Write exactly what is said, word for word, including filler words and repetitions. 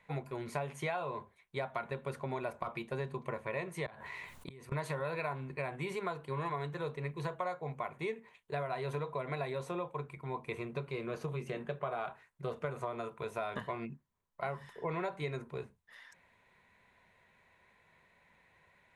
como que un salseado y aparte pues como las papitas de tu preferencia. Y es unas charolas gran- grandísimas que uno normalmente lo tiene que usar para compartir. La verdad yo suelo comérmela yo solo porque como que siento que no es suficiente para dos personas, pues ah, con, ah, con una tienes pues.